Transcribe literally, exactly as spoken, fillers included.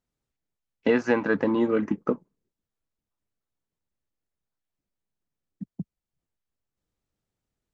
¿Es entretenido el TikTok?